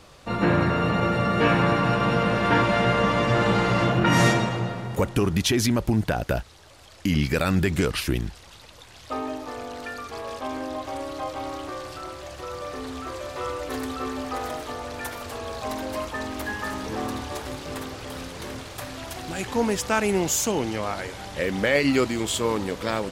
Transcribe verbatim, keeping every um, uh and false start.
Quattordicesima puntata. Il grande Gershwin. Ma è come stare in un sogno, Ira. È meglio di un sogno, Claudio.